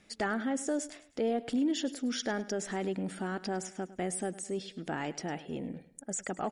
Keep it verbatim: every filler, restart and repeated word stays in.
Da heißt es, der klinische Zustand des Heiligen Vaters verbessert sich weiterhin. Es gab auch